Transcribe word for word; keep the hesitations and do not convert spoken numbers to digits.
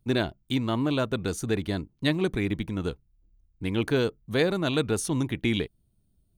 എന്തിനാ ഈ നന്നല്ലാത്ത ഡ്രസ്സ് ധരിക്കാൻ ഞങ്ങളെ പ്രേരിപ്പിക്കുന്നത്? നിങ്ങൾക്ക് വേറെ നല്ല ഡ്രസ്സ് ഒന്നും കിട്ടിയില്ലേ?